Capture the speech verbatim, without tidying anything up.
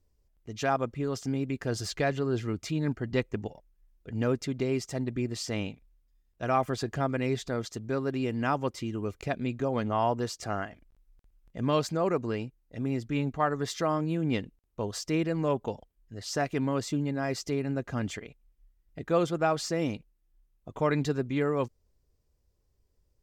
The job appeals to me because the schedule is routine and predictable, but no two days tend to be the same. That offers a combination of stability and novelty to have kept me going all this time. And most notably, it means being part of a strong union, both state and local, in the second most unionized state in the country. It goes without saying. According to the Bureau of